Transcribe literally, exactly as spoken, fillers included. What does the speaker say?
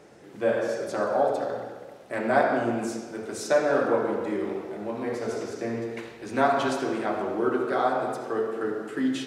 this. It's our altar. And that means that the center of what we do and what makes us distinct is not just that we have the Word of God that's pro pro preached